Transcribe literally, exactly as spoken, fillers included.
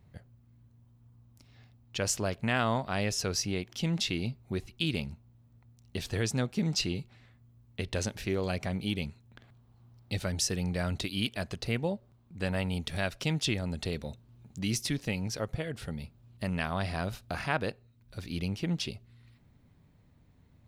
Just like now, I associate kimchi with eating. If there's no kimchi, it doesn't feel like I'm eating. If I'm sitting down to eat at the table, then I need to have kimchi on the table. These two things are paired for me, and now I have a habit of eating kimchi.